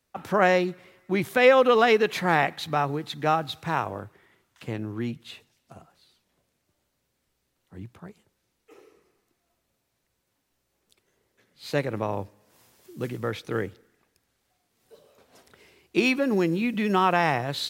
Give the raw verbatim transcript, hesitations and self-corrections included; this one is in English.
pray, we fail to lay the tracks by which God's power can reach us. Are you praying? Second of all, look at verse three. Even when you do not ask,